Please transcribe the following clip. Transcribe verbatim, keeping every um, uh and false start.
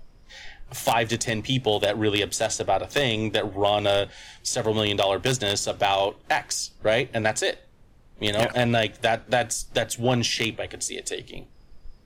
five to ten people that really obsess about a thing that run a several million dollar business about X, right? And that's it, you know. Yeah. And like that, that's that's one shape I could see it taking.